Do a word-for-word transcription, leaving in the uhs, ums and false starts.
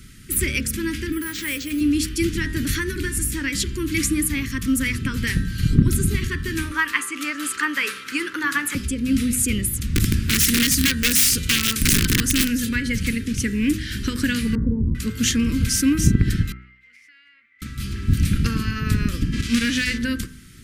Экспонаттар мұражайы және мешіттен тұратын хан ордасы сарайшық комплексіне саяхатымыз аяқталды. Осы саяхаттан алған әсерлеріңіз қандай? Ең ұнаған сәттермен бөліссеңіз. Мәселе біз Қазақстан Назарбаев зияткерлік мектебінің халықаралық оқушымыз. Мұражайды